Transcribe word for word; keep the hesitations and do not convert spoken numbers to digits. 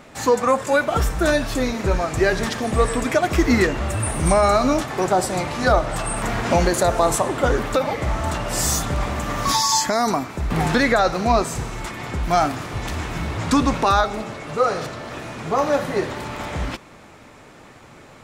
Sobrou foi bastante ainda, mano. E a gente comprou tudo que ela queria. Mano, vou colocar assim aqui, ó. Vamos ver se vai passar o cartão. Chama. Obrigado, moça. Mano, tudo pago. Dois. Vamos, minha filha.